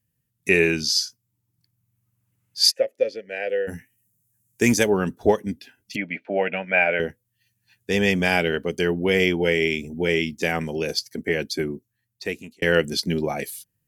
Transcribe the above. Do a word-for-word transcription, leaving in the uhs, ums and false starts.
is stuff doesn't matter. Things that were important to you before don't matter. They may matter, but they're way, way, way down the list compared to taking care of this new life.